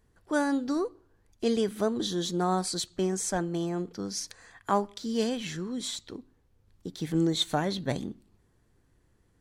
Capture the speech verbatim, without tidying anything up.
quando elevamos os nossos pensamentos ao que é justo e que nos faz bem.